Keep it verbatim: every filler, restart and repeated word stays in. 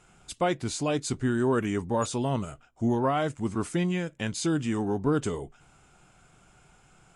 Despite the slight superiority of Barcelona, who arrived with Rafinha and Sergio Roberto,